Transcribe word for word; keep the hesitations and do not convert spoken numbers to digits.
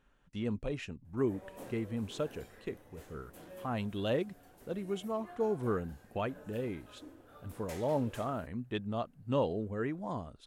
The impatient brute gave him such a kick with her hind leg that he was knocked over and quite dazed, and for a long time did not know where he was.